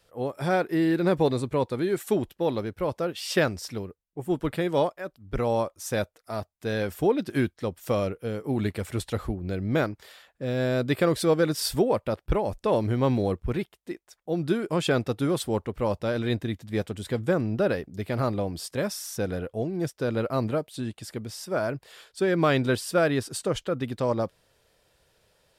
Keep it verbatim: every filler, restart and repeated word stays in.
Och här i den här podden så pratar vi ju fotboll och vi pratar känslor. Och fotboll kan ju vara ett bra sätt att eh, få lite utlopp för eh, olika frustrationer. Men eh, det kan också vara väldigt svårt att prata om hur man mår på riktigt. Om du har känt att du har svårt att prata eller inte riktigt vet vart du ska vända dig. Det kan handla om stress eller ångest eller andra psykiska besvär. Så är Mindler Sveriges största digitala